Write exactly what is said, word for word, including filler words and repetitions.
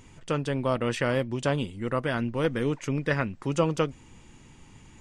전쟁과 러시아의 무장이 유럽의 안보에 매우 중대한 부정적